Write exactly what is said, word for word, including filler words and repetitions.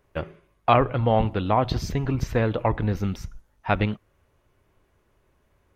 are among the largest single-celled organisms, having